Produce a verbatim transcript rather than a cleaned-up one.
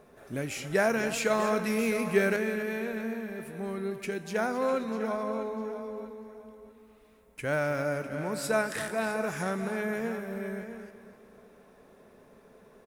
لشگر شادی گرفت ملک جهان را، کرد مسخر همه